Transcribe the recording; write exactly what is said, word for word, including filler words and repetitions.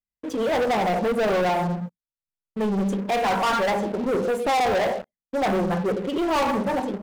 Chị nghĩ là như này này, bây giờ mình chị, em nói qua thế là chị cũng gửi sơ sơ rồi đấy, nhưng mà để mà hiểu kỹ hơn thì chắc là chị